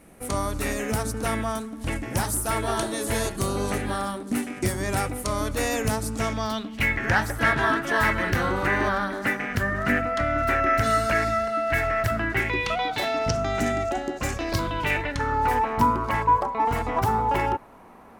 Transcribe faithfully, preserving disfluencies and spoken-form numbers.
For the Rastaman, Rastaman is a good man. Give it up for the Rastaman, Rastaman trouble no one.